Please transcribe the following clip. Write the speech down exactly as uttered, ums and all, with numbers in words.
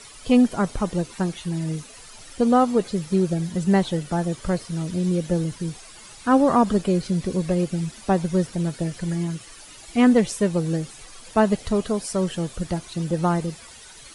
Kings are public functionaries. The love which is due them is measured by their personal amiability, our obligation to obey them by the wisdom of their commands, and their civil list by the total social production divided.